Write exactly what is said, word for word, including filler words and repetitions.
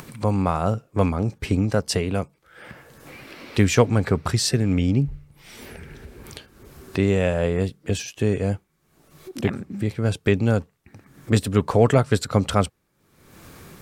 hvor meget, hvor mange penge, der taler om. Det er jo sjovt, man kan jo prissætte en mening. Det er, jeg, jeg synes, det er, det virkelig være spændende, hvis det blev kortlagt, hvis der kom trans-